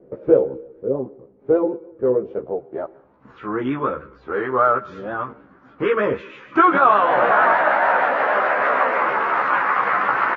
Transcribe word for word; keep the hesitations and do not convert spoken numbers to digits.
A film. Film. Film, pure and simple, yeah. Three words. Three words. Yeah. Hamish Dougal!